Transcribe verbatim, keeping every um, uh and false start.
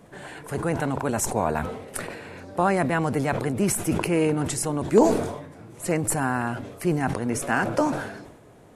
frequentano quella scuola. Poi abbiamo degli apprendisti che non ci sono più, senza fine apprendistato.